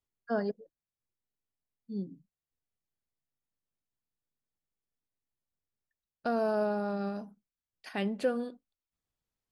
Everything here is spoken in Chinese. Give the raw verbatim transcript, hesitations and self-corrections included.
嗯，有嗯，呃，弹筝。